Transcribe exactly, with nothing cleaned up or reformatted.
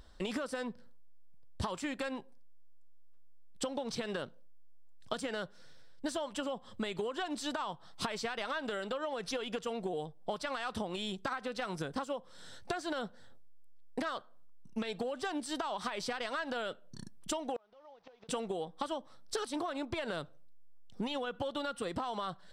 尼克森跑去跟中共签的，而且呢，那时候就说美国认知到海峡两岸的人都认为只有一个中国哦，将来要统一，大概就这样子。他说，但是呢，你看美国认知到海峡两岸的中国人都认为只有一个中国，他说这个情况已经变了。你以为波顿那嘴炮吗？